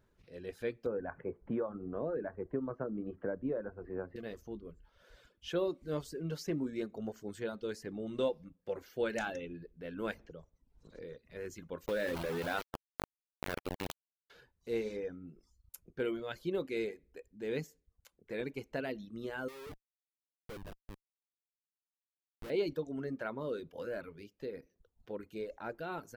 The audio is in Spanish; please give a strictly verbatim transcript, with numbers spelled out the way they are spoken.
el efecto de la gestión, ¿no? De la gestión más administrativa de las asociaciones de fútbol. Yo no sé, no sé muy bien cómo funciona todo ese mundo por fuera del, del nuestro, eh, es decir, por fuera del liderazgo. Eh, pero me imagino que debes tener que estar alineado. Ahí hay todo como un entramado de poder, ¿viste? Porque acá